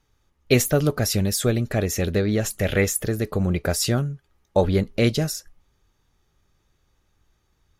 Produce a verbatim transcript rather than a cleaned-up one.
Estas locaciones suelen carecer de vías terrestres de comunicación, o bien ellas